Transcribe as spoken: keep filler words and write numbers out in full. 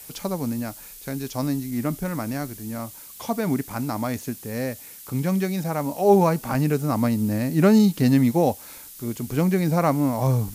쳐다보느냐. 제가 이제 저는 이제 이런 표현을 많이 하거든요. 컵에 물이 반 남아 있을 때 긍정적인 사람은 어우, 아이 반이라도 남아 있네, 이런 개념이고, 그 좀 부정적인 사람은 어우,